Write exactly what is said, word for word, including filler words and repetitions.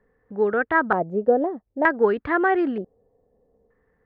ଗୋଡ଼ଟା ବାଜିଗଲା ନା ଗୋଇଠା ମାରିଲି?